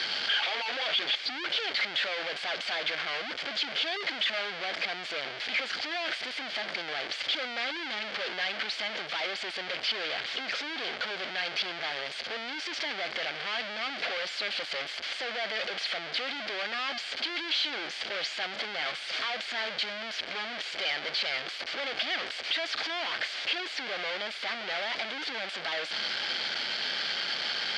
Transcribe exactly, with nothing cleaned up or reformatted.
You can't control what's outside your home, but you can control what comes in. Because Clorox disinfecting wipes kill ninety-nine point nine percent of viruses and bacteria, including COVID nineteen virus, when use is directed on hard, non-porous surfaces. So whether it's from dirty doorknobs, dirty shoes, or something else, outside germs won't stand a chance. When it counts, trust Clorox. Kill Pseudomonas, Salmonella, and influenza virus.